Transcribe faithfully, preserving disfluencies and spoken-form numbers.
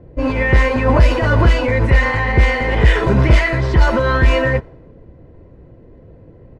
You wake up when you're dead, with their shovel in the